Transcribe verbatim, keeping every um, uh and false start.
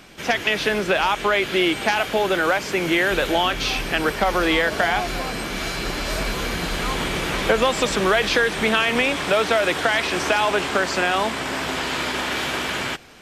Technicians that operate the catapult and arresting gear that launch and recover the aircraft. There's also some red shirts behind me. Those are the crash and salvage personnel.